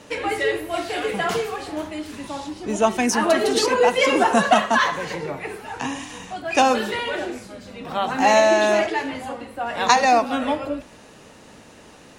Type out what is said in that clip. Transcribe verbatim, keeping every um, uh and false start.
Moi, je, moi, je fais des services, moi, je suis montée, je suis descendue chez moi. Les enfants, ils ont ah, tout touché partout. Top. Bravo. Euh, alors.